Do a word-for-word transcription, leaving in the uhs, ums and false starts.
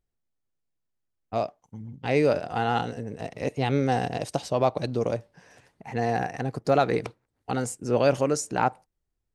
اه ايوه انا. يا عم افتح صوابعك وعد ورايا. احنا انا كنت بلعب ايه وانا صغير خالص؟ لعبت